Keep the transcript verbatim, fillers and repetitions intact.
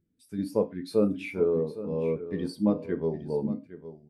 Станислав Александрович пересматривал